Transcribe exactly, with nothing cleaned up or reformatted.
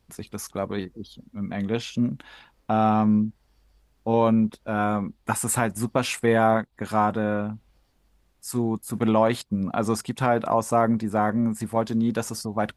sich das, glaube ich, im Englischen. Ähm, und ähm, das ist halt super schwer gerade zu, zu beleuchten. Also es gibt halt Aussagen, die sagen, sie wollte nie, dass es so weit